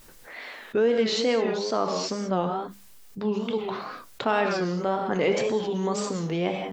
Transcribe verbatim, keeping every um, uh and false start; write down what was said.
Böyle şey olsa aslında buzluk tarzında hani et bozulmasın diye